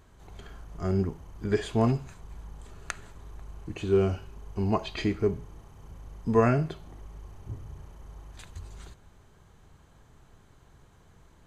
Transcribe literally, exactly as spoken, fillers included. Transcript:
and this one, which is a, a much cheaper brand.